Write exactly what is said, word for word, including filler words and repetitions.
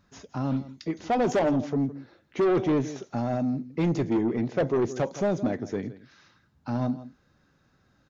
Um, it follows on from George's um, interview in February's Top Sellers magazine. Um,